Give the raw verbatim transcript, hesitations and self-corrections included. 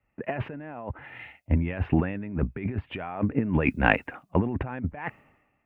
S N L, and yes, landing the biggest job in late night. A little time back